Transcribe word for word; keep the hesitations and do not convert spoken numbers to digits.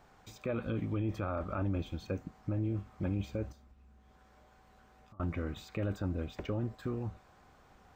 we need to have animation set menu, menu set. Under skeleton there's joint tool.